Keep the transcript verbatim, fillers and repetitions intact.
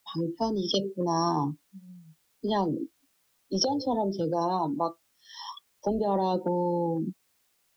방편이겠구나. 음. 그냥 이전처럼 제가 막 분별하고